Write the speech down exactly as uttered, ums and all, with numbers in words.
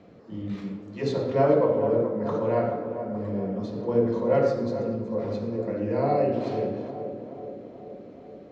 Y, y eso es clave para poder mejorar. Eh, no se puede mejorar sin usar información de calidad y,